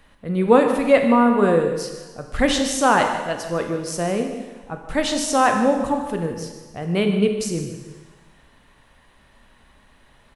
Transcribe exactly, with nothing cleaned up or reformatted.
And you won't forget my words. A precious sight, that's what you'll say. A precious sight more confidence, and then nips him.